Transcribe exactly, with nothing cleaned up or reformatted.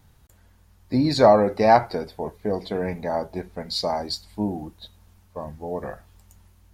These are adapted for filtering out different sized food from water.